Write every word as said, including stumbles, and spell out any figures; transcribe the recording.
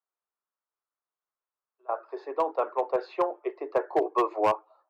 La précédente implantation était à Courbevoie,